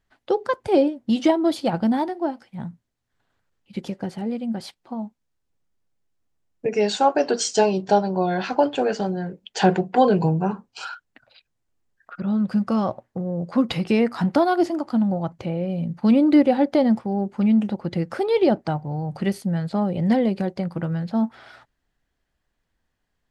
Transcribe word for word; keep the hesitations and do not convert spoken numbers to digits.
똑같아. 이 주에 한 번씩 야근하는 거야, 그냥. 이렇게까지 할 일인가 싶어. 그게 수업에도 지장이 있다는 걸 학원 쪽에서는 잘 못 보는 건가? 그런, 그러니까, 어, 그걸 되게 간단하게 생각하는 것 같아. 본인들이 할 때는 그, 본인들도 그거 되게 큰일이었다고. 그랬으면서, 옛날 얘기할 땐 그러면서,